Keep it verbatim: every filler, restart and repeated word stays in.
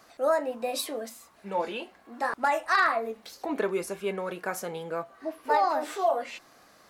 Norii de sus. Norii? Da, mai albi. Cum trebuie să fie norii ca să ningă? Bufoși. Mai bufoși.